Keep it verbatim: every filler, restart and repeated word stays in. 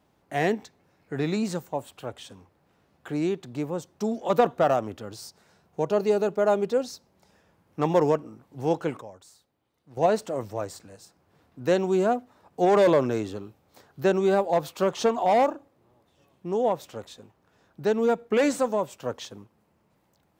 and release of obstruction create give us two other parameters. What are the other parameters? Number one, vocal cords, voiced or voiceless. Then we have oral or nasal. Then we have obstruction or no obstruction. Then we have place of obstruction.